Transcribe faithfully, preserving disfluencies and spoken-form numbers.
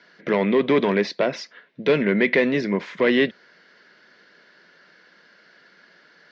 Le plan nodaux dans l'espace donne le mécanisme au foyer